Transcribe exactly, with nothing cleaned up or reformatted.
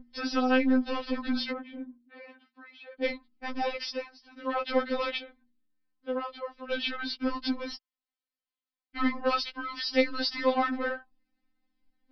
Design and thoughtful construction, and free shipping, and that extends to the Rontor collection. The Rontor furniture is built to withstand rust-proof stainless steel hardware.